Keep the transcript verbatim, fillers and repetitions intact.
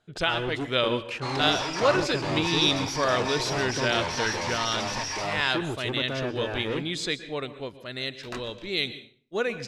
topic, though. Uh, what does it mean for our listeners out there, John, to have financial well-being? When you say quote-unquote financial well-being, what exactly